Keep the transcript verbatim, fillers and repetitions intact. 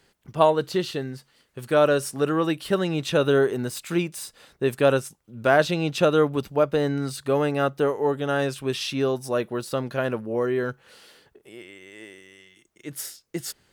politicians have got us literally killing each other in the streets. They've got us bashing each other with weapons, going out there organized with shields like we're some kind of warrior. It's it's